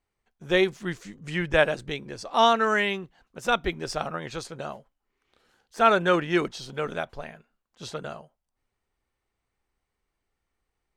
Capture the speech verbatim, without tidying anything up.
they've re- viewed that as being dishonoring. It's not being dishonoring. It's just a no. It's not a no to you. It's just a no to that plan. Just a no.